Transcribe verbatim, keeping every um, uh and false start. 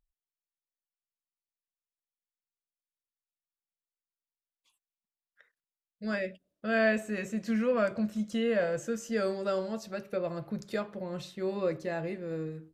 Ouais, ouais, c'est c'est toujours euh, compliqué, euh, sauf si euh, au bout d'un moment, tu sais pas, tu peux avoir un coup de cœur pour un chiot euh, qui arrive. euh,